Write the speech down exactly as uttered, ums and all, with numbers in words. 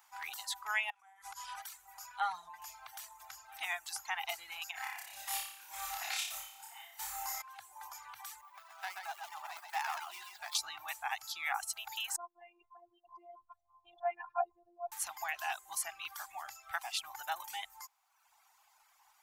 Green is grammar. Um, here I'm just kind of editing and talking about, you know, what I value, especially with that curiosity piece. Somewhere that will send me for more professional development.